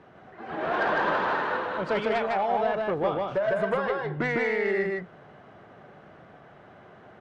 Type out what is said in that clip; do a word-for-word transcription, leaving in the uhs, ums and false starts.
Oh, so, so you, you have all that for what? That's right, big